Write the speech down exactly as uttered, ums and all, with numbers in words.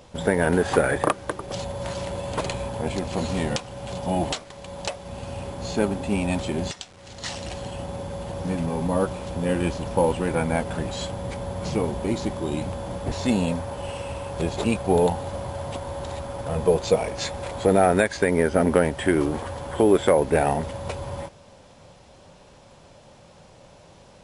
Thing on this side. Measured from here over seventeen inches. Mid-low mark, and there it is. It falls right on that crease. So basically, the seam is equal on both sides. So now the next thing is I'm going to pull this all down.